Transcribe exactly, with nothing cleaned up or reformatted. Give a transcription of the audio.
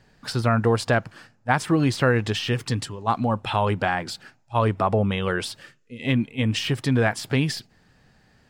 boxes on our doorstep. That's really started to shift into a lot more poly bags, poly bubble mailers, and, and shift into that space.